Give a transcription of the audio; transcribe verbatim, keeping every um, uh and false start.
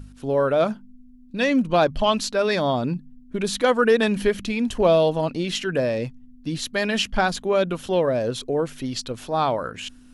Florida, named by Ponce de Leon, who discovered it in fifteen twelve on Easter Day, the Spanish Pascua de Flores, or Feast of Flowers.